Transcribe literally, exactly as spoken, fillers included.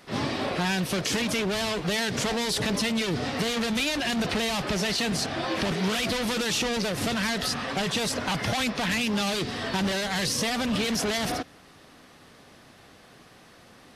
And for Treaty, well, their troubles continue. They remain in the playoff positions, but right over their shoulder. Finn Harps are just a point behind now, and there are seven games left.